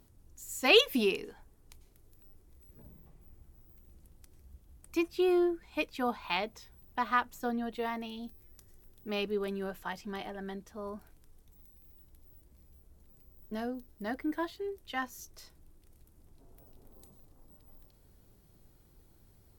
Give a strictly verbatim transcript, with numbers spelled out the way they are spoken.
save you. Did you hit your head, perhaps, on your journey? Maybe when you were fighting my elemental? No, no concussion? Just...